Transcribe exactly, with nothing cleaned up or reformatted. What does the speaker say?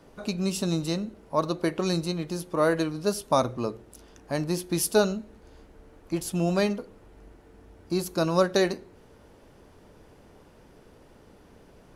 ignition engine or the petrol engine, it is provided with the spark plug, and this piston, its movement is converted